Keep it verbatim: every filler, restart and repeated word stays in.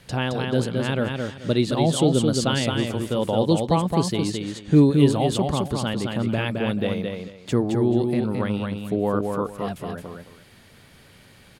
Tile, it doesn't, doesn't matter. matter. But he's, but he's also, also the Messiah, the Messiah who fulfilled all those prophecies, prophecies who, who is also prophesying to come back one day to rule and reign for forever.